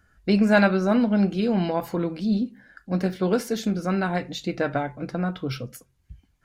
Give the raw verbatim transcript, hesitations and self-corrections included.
Wegen seiner besonderen Geomorphologie und der floristischen Besonderheiten steht der Berg unter Naturschutz.